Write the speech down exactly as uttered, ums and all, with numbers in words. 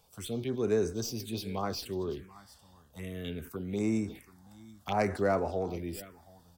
For some people it is. This is just my story. And for me, I grab a hold of these